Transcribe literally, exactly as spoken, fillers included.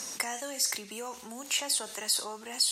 Cado escribió muchas otras obras